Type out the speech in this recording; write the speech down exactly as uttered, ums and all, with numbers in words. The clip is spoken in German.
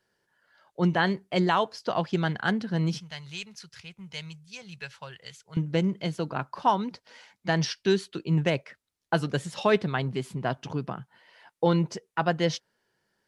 Und dann erlaubst du auch jemand anderen nicht in dein Leben zu treten, der mit dir liebevoll ist. Und wenn er sogar kommt, dann stößt du ihn weg. Also das ist heute mein Wissen darüber. Und aber der